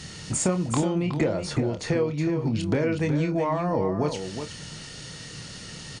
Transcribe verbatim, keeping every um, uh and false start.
Some gloomy Gus who will tell you who's better than you are or what's